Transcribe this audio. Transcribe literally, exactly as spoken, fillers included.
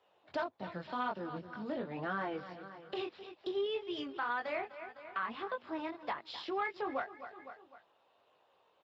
Stopped at her father with glittering eyes. It's easy, Father. I have a plan that's sure to work.